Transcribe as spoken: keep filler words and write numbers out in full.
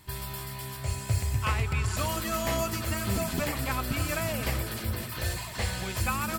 Hai bisogno di tempo per capire, puoi stare